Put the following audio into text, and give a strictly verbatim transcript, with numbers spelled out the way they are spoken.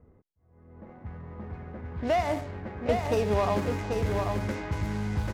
This is Cage World. It's Cage World.